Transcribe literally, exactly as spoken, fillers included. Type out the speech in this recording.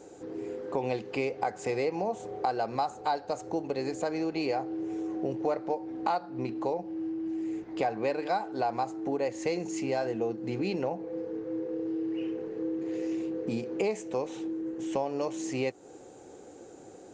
con el que accedemos a las más altas cumbres de sabiduría, un cuerpo átmico que alberga la más pura esencia de lo divino, y estos son los siete